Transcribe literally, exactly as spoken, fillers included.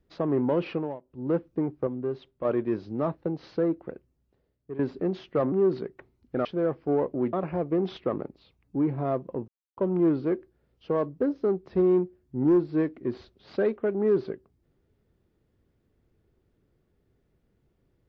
some emotional uplifting from this, but it is nothing sacred. It is instrument music. And therefore, we do not have instruments. We have a vocal music. So our Byzantine music is sacred music.